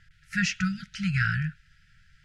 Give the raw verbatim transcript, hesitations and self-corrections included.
förstatligar